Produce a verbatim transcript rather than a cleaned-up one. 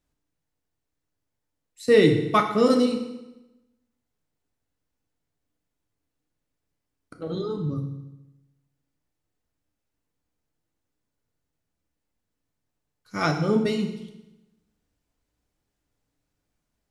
Sei, Pacani, caramba. Caramba, hein?